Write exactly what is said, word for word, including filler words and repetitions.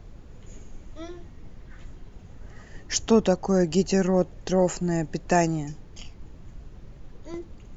что такое гетеротрофное питание